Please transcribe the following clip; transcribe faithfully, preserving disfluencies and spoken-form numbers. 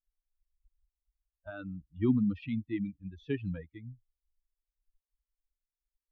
and human-machine teaming in decision-making.